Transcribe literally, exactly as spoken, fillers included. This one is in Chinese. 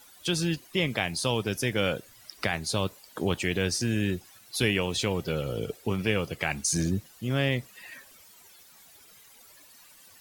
就是电感受的这个感受，我觉得是最优秀的文菲尔的感知，因为